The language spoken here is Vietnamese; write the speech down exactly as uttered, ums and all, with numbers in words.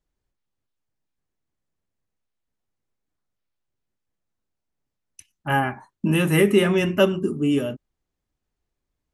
À, nếu thế thì em yên tâm, tự vì ở